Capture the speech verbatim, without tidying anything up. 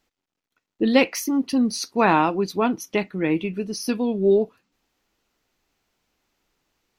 The Lexington Square was once decorated with a Civil War